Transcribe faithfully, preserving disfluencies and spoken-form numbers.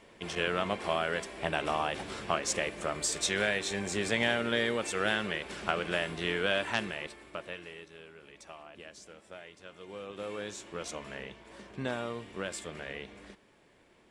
I'm a pirate, and I lied. I escaped from situations using only what's around me. I would lend you a handmate, but they're literally tied. Yes, the fate of the world always rests on me. No rest for me.